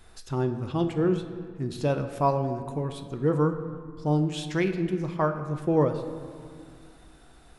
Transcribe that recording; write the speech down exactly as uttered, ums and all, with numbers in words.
This time the hunters, instead of following the course of the river, plunged straight into the heart of the forest.